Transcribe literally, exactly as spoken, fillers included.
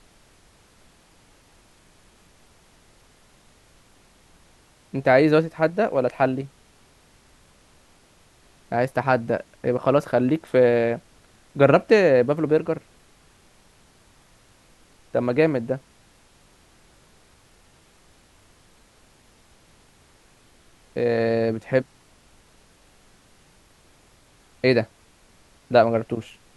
انت عايز دلوقتي تتحدى ولا تحلي؟ عايز تحدى، يبقى خلاص خليك في. جربت بافلو برجر؟ طب ما جامد ده. اه بتحب. ايه ده؟ لا ما جربتوش.